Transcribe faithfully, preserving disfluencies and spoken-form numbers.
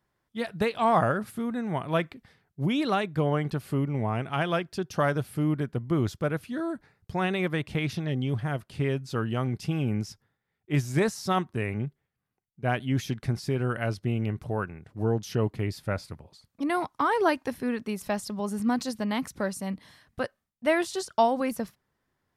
Yeah, they are Food and Wine. Like, we like going to Food and Wine. I like to try the food at the booths. But if you're planning a vacation and you have kids or young teens, is this something that you should consider as being important? World Showcase festivals. You know, I like the food at these festivals as much as the next person, but there's just always a